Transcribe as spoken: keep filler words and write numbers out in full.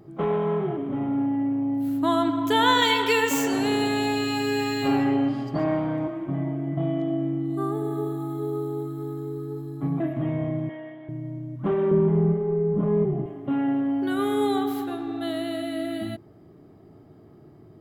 Vom dein Gesicht, oh. Nur für mich.